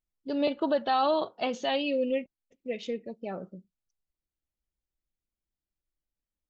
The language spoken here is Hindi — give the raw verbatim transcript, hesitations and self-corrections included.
तो मेरे को बताओ, एसआई यूनिट प्रेशर का क्या होता है?